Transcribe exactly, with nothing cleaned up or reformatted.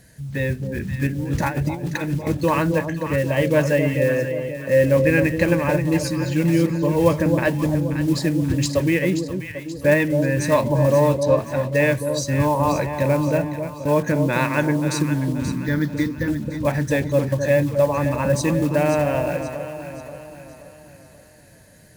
ب- ب- بالمتعاقدين. كان برضو عندك لعيبه زي آه، لو جينا نتكلم على فينيسيوس جونيور، فهو كان مقدم موسم مش طبيعي، فاهم؟ سواء مهارات، سواء اهداف، صناعه، الكلام ده. فهو كان عامل موسم جامد جدا. واحد زي كارفاخال طبعا على سنه ده